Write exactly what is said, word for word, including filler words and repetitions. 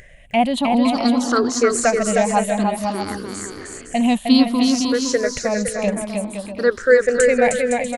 Editor also discovered in her husband's hands, and her fearful suspicion of Tom's guilt had proven too much